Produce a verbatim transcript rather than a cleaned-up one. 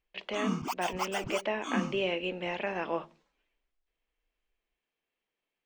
artean barne lanketa handia egin beharra dago.